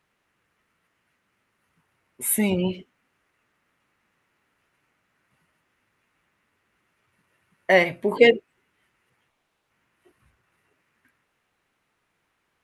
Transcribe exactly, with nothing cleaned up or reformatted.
Sim, é, porque